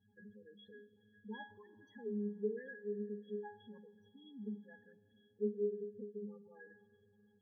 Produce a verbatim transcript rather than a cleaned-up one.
computer search. That's going to tell you where in the direction of obtaining these records is where you put them on large.